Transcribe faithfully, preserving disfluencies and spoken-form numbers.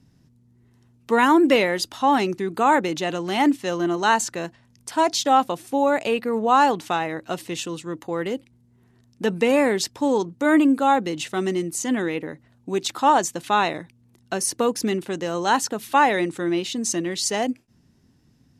Brown bears pawing through garbage at a landfill in Alaska touched off a four-acre wildfire, officials reported. The bears pulled burning garbage from an incinerator, which caused the fire, a spokesman for the Alaska Fire Information Center said.